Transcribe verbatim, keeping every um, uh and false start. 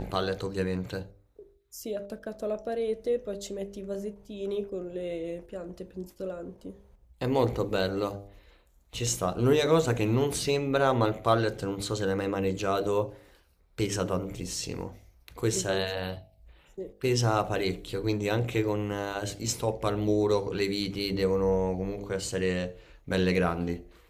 pallet ovviamente. Sì, attaccato alla parete, poi ci metti i vasettini con le piante penzolanti. È molto bello, ci sta. L'unica cosa che non sembra, ma il pallet, non so se l'hai mai maneggiato, pesa tantissimo. Questo è... Sì. Pesa parecchio, quindi anche con eh, i stop al muro, le viti devono comunque essere belle grandi.